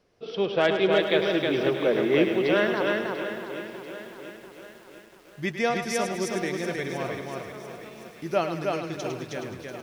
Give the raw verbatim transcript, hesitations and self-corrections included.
Society में कैसे behave करे यही पूछना है ना. വിദ്യാർത്ഥി സമൂഹത്തിൽ എങ്ങനെ പെരുമാറും ഇതാണ് നിങ്ങൾക്ക് ചോദിക്കാനുള്ളത്.